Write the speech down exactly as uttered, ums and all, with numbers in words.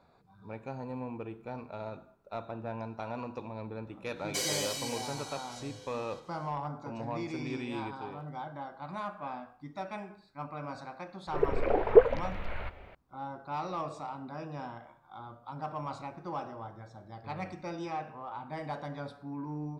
Mereka hanya memberikan uh, uh, panjangan tangan untuk mengambil tiket, tiket gitu ya. Pengurusan iya. tetap si pe, pemohon, pemohon sendiri, sendiri ya, gitu ya. Nggak ada. Karena apa? Kita kan mempelai masyarakat itu sama semua. Cuman uh, kalau seandainya uh, anggaplah masyarakat itu wajar-wajar saja. Hmm. Karena kita lihat oh, ada yang datang jam sepuluh,